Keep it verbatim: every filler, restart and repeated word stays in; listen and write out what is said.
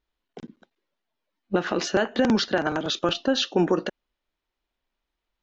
La falsedat demostrada en les respostes comportarà